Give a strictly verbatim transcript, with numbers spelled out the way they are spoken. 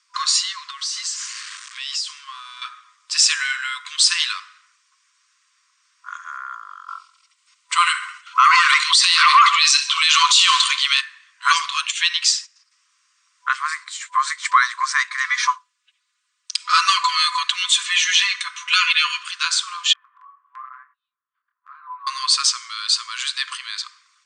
Cossi ou Dolcis, mais ils sont... Euh, tu sais, c'est le, le conseil, là. Euh, tu vois, le, ah oui, le conseil avec tous les, tous les gentils, entre guillemets. L'ordre du Phénix. Ah, je, pensais que, je pensais que tu parlais du conseil avec les méchants. Ah non, quand, quand tout le monde se fait juger et que Poudlard, il est repris d'assaut, là. Oh non, ça, ça m'a ça m'a juste déprimé, ça.